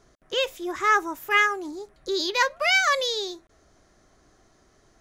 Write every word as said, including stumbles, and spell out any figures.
If you have a frowny, eat a brownie.